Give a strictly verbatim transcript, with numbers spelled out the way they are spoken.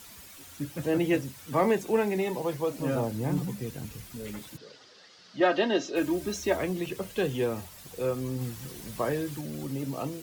Wenn ich jetzt, war mir jetzt unangenehm, aber ich wollte es nur ja. sagen, ja? Okay, danke. Ja, Dennis, du bist ja eigentlich öfter hier, ähm, weil du nebenan